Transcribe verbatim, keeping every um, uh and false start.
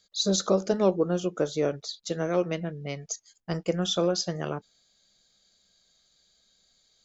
S'escolta en algunes ocasions, generalment en nens, en què no sol assenyalar.